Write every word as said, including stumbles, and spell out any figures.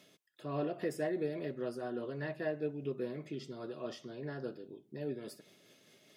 تا حالا پسری بهم ابراز علاقه نکرده بود و بهم پیشنهاد آشنایی نداده بود. نمیدونستم